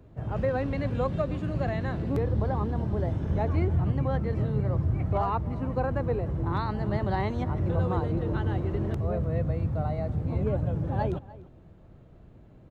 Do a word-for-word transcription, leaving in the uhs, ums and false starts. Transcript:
अबे भाई मैंने ब्लॉग तो अभी शुरू करा है ना। देर तो बोला हमने बोला है क्या चीज़? हमने बोला देर से शुरू करो। तो आपने शुरू करा था पहले? हाँ हमने मैंने बुलाया नहीं है। आपकी मम्मा आ गई। ओए भाई कढ़ाई आ चुकी है।